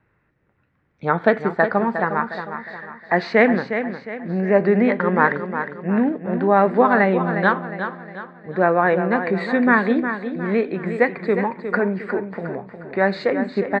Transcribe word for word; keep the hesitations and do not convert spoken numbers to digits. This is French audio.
Et en fait, c'est ça, comment ça marche. Hachem nous a donné un mari. Nous, on doit avoir la Emouna. On doit avoir la Emouna que ce mari, il est exactement comme il faut pour moi. Que Hachem, c'est pas